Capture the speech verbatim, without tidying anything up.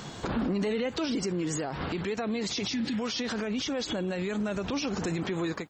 Не доверять тоже детям нельзя. И при этом чем ты больше их ограничиваешь, наверное, это тоже как-то не приводит к